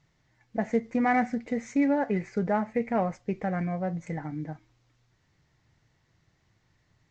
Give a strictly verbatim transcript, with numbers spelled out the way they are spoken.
La settimana successiva il Sudafrica ospita la Nuova Zelanda.